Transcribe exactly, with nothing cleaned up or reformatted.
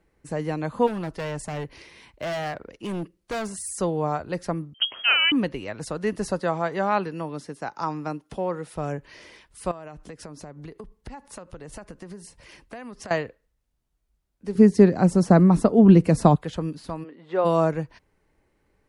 så här generation att jag är så här, eh, inte så liksom med det eller så. Det är inte så att jag har, jag har aldrig någonsin så här använt porr för, för att liksom så här bli upphetsad på det sättet. Det finns däremot så här, det finns ju alltså så här massa olika saker som, som gör